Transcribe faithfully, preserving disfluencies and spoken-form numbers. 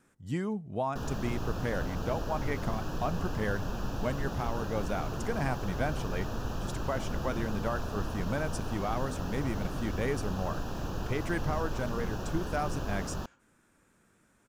You want to be prepared. You don't want to get caught unprepared when your power goes out. It's going to happen eventually. Just a question of whether you're in the dark for a few minutes, a few hours, or maybe even a few days or more. Patriot Power Generator two thousand X